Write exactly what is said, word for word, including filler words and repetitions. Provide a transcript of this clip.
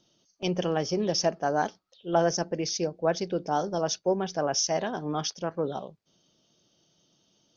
Entre la gent de certa edat, la desaparició quasi total de les pomes de la cera al nostre Rodal.